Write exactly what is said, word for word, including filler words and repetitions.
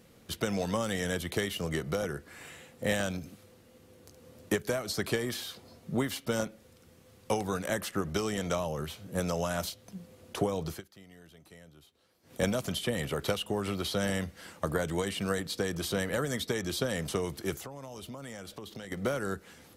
spend more money and education will get better. And if that was the case, we've spent over an extra billion dollars in the last twelve to fifteen years in Kansas, and nothing's changed. Our test scores are the same, our graduation rate stayed the same, everything stayed the same. So if, if throwing all this money at it is supposed to make it better,